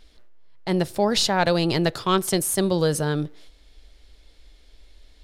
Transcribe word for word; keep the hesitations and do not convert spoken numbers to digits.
and the foreshadowing and the constant symbolism